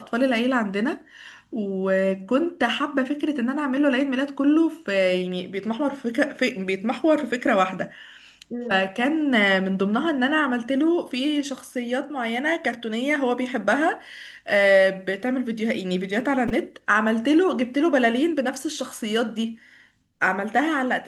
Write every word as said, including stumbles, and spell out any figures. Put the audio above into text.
اطفال العيله عندنا. وكنت حابه فكره ان انا اعمل له العيد ميلاد كله في، يعني بيتمحور في فكره في بيتمحور في فكره واحده. مم. فكان من ضمنها ان انا عملت له في شخصيات معينه كرتونيه هو بيحبها، آه، بتعمل فيديوهات، يعني فيديوهات على النت. عملت له، جبت له بلالين بنفس الشخصيات دي، عملتها علقتها